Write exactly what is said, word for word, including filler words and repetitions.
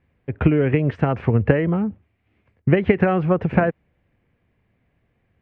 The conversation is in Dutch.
De kleur ring staat voor een thema. Weet jij trouwens wat de vijf...